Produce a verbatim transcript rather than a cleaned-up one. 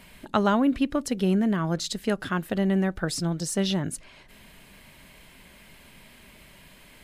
allowing people to gain the knowledge to feel confident in their personal decisions.